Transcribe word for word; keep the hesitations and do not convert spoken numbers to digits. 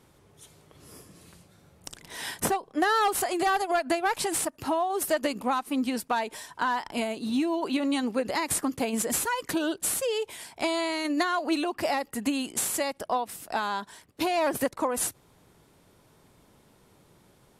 So now, so in the other direction, suppose that the graph induced by uh, uh, U union with X contains a cycle C, and now we look at the set of uh, pairs that correspond